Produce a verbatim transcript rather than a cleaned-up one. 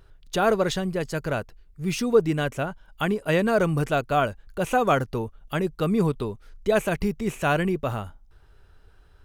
चार वर्षांच्या चक्रात विषुवदिनाचा आणि अयनारंभचा काळ कसा वाढतो आणि कमी होतो त्यासाठी ती सारणी पहा.